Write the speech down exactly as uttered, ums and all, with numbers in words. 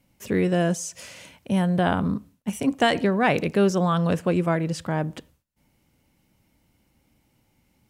through this. And um, I think that you're right. It goes along with what you've already described